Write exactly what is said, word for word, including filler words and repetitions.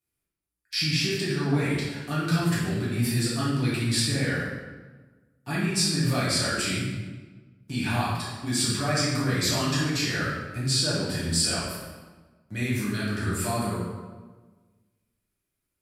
She shifted her weight, uncomfortable beneath his unblinking stare. "I need some advice, Archie." He hopped, with surprising grace, onto a chair and settled himself. Maeve remembered her father